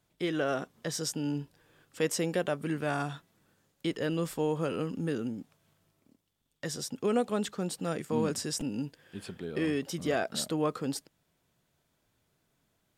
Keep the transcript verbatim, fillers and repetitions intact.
Eller, altså sådan, for jeg tænker, der vil være et andet forhold mellem altså sådan undergrundskunstnere i forhold mm. til sådan, øh, de der ja. store kunst.